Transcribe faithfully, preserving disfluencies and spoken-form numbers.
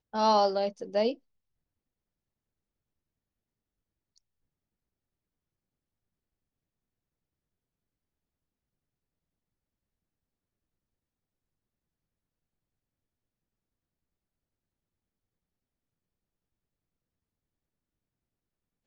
اه والله تصدقي.